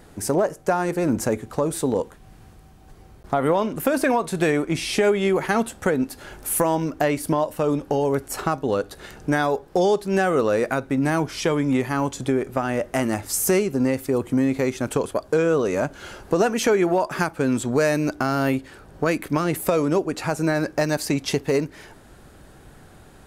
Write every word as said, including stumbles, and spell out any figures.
So let's dive in and take a closer look. Hi everyone, the first thing I want to do is show you how to print from a smartphone or a tablet. Now ordinarily I'd be now showing you how to do it via N F C, the near field communication I talked about earlier, but let me show you what happens when I wake my phone up, which has an N F C chip in,